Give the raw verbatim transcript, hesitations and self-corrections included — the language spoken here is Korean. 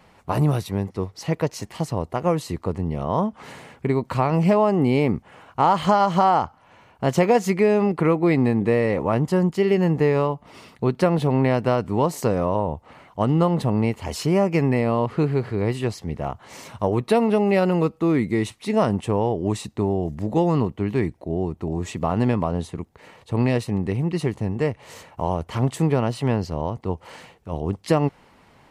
많이 마시면 또 살갗이 타서 따가울 수 있거든요. 그리고 강혜원님, 아하하. 아, 제가 지금 그러고 있는데 완전 찔리는데요. 옷장 정리하다 누웠어요. 언능 정리 다시 해야겠네요. 흐흐흐 해주셨습니다. 아, 옷장 정리하는 것도 이게 쉽지가 않죠. 옷이 또 무거운 옷들도 있고 또 옷이 많으면 많을수록 정리하시는데 힘드실 텐데 어, 당 충전하시면서 또 어, 옷장